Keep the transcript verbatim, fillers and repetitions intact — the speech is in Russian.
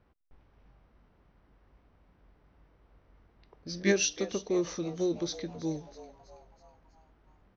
сбер что такое футбол баскетбол